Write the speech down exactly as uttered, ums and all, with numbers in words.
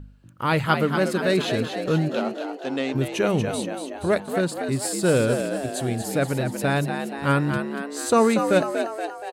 I have I a have reservation, reservation under the name with Jones. Jones. Breakfast is served between seven and ten, and sorry for